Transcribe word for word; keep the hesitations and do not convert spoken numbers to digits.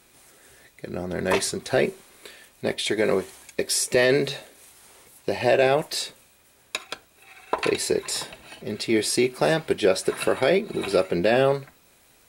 Get it on there nice and tight. Next you're going to extend the head out, place it into your C-clamp, adjust it for height, moves up and down,